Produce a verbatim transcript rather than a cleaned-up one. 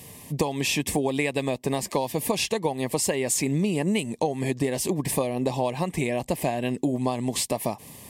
De tjugotvå ledamöterna ska för första gången få säga sin mening om hur deras ordförande har hanterat affären Omar Mustafa.